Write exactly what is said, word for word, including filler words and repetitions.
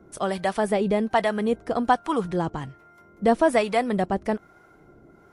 oleh Dafa Zaidan pada menit ke empat puluh delapan. Dafa Zaidan mendapatkan